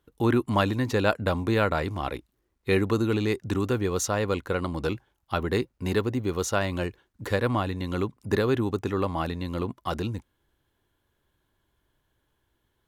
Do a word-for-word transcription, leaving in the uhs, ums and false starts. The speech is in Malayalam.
ഒരു മലിനജല ഡംപ്യാർഡായി മാറി, എഴുപതുകളിലെ ദ്രുത വ്യവസായവൽക്കരണം മുതൽ അവിടെ നിരവധി വ്യവസായങ്ങൾ ഖരമാലിന്യങ്ങളും ദ്രവരൂപത്തിലുള്ള മാലിന്യങ്ങളും അതിൽ